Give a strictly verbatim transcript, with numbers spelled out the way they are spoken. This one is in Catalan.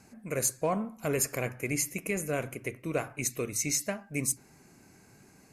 Respon a les característiques de l'arquitectura historicista d'inspiració clàssica.